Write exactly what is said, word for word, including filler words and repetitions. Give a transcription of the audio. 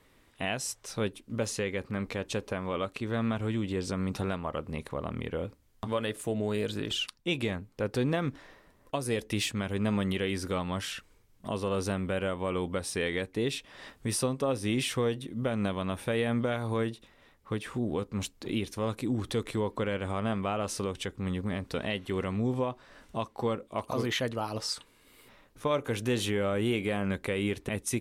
ezt, hogy beszélgetnem kell cseten valakivel, mert hogy úgy érzem, mintha lemaradnék valamiről. Van egy FOMO érzés. Igen, tehát hogy nem azért is, mert hogy nem annyira izgalmas azzal az emberrel való beszélgetés, viszont az is, hogy benne van a fejemben, hogy, hogy hú, ott most írt valaki, ú, tök jó, akkor erre, ha nem válaszolok, csak mondjuk nem tudom, egy óra múlva, akkor... akkor... Az is egy válasz. Farkas Dezső, a Jég elnöke írt egy cikk,